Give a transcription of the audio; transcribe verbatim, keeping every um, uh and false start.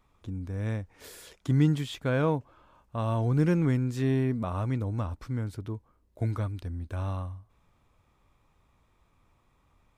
인데 김민주 씨가요. 아, 오늘은 왠지 마음이 너무 아프면서도 공감됩니다.